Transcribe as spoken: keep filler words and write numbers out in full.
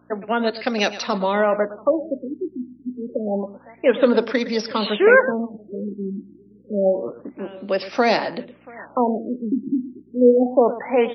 one that's coming up tomorrow, but post on, you know, some of the previous conversations sure. you know, with Fred. Um, we also page